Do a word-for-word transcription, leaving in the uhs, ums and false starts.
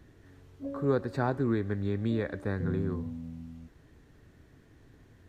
ခုတော့တခြားသူတွေမမြင်မိရဲ့အတန်ကလေးကို